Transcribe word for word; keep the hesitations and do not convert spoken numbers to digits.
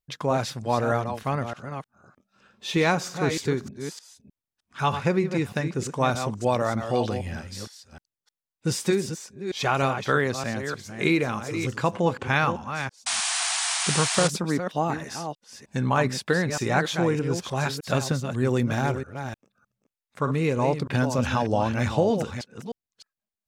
glass of water out in front of her. She asks her students, "How heavy do you think this glass of water I'm holding is?" The students shout out various answers, eight ounces, a couple of pounds. The professor replies, "In my experience, the actual weight of this glass doesn't really matter. For me, it all depends on how long I hold it."